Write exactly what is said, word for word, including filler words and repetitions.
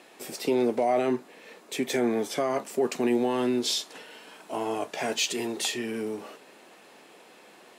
fifteen on the bottom, two ten on the top, four twenty-ones uh, patched into